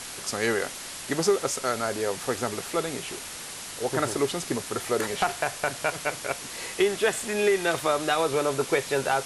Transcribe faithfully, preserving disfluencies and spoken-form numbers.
some area. Give us a, a, an idea of, for example, the flooding issue. What kind of solutions came up for the flooding issue? Interestingly enough, um, that was one of the questions asked